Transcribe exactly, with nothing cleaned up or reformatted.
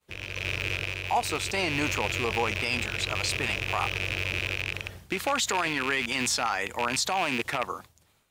Also, stay in neutral to avoid dangers of a spinning prop. Before storing your rig inside or installing the cover,